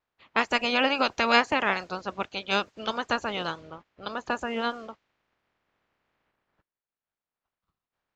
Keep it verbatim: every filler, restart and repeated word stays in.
Hasta que yo le digo, te voy a cerrar entonces porque yo no me estás ayudando. No me estás ayudando.